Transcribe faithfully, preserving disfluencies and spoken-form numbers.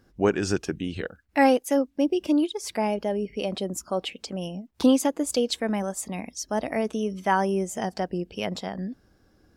What is it to be here? All right, so maybe can you describe W P Engine's culture to me? Can you set the stage for my listeners? What are the values of W P Engine?